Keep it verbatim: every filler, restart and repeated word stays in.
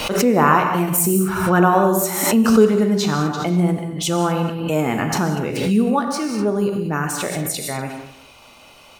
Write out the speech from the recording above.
Look through that and see what all is included in the challenge, and then join in. I'm telling you, if you want to really master Instagram,